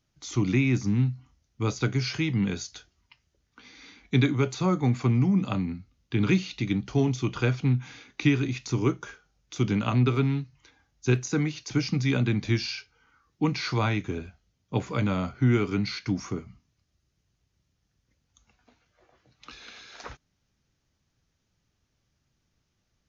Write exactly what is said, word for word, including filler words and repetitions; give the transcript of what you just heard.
zu lesen, was da geschrieben ist. In der Überzeugung, von nun an den richtigen Ton zu treffen, kehre ich zurück zu den anderen, setze mich zwischen sie an den Tisch und schweige auf einer höheren Stufe.